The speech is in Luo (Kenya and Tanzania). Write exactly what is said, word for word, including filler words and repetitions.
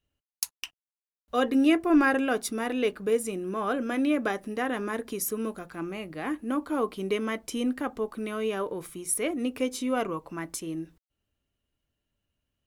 Od ng'iepo mar loch mar Lake Basin Mall manie bath ndara mar Kisumu Kakamega nokawo kinde matin kapok ne oyaw ofise nikech ywaruok matin.